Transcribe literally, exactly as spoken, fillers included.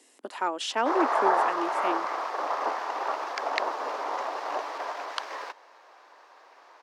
But how shall we prove anything?